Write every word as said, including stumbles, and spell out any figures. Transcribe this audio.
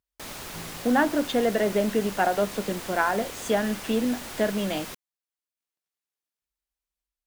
Un altro celebre esempio di paradosso temporale si ha nel film "Terminator".